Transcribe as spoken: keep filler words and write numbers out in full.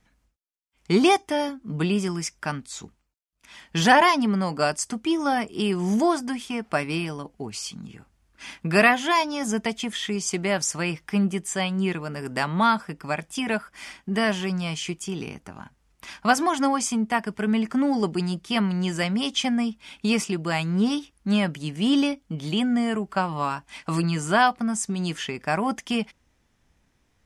Лето близилось к концу. Жара немного отступила, и в воздухе повеяло осенью. Горожане, заточившие себя в своих кондиционированных домах и квартирах, даже не ощутили этого. Возможно, осень так и промелькнула бы никем не замеченной, если бы о ней не объявили длинные рукава, внезапно сменившие короткие,